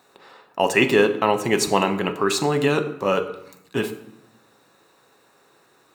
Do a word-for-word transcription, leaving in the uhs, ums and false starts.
I'll take it. I don't think it's one I'm going to personally get, but if